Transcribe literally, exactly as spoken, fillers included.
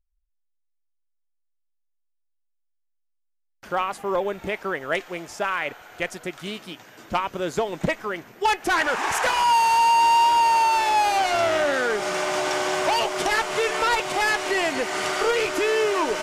Cross for Owen Pickering, right wing side, gets it to Geekie, top of the zone, Pickering, one-timer, scores! Oh, captain, my captain, three two!